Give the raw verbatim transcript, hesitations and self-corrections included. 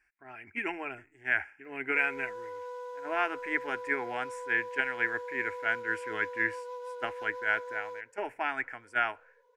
crime. You don't want to. Yeah. You don't want to go down that road. And a lot of the people that do it once, they're generally repeat offenders who like do stuff like that down there until it finally comes out.